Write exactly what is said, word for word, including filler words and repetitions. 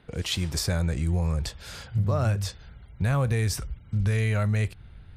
achieve the sound that you want. Mm-hmm. But nowadays they are making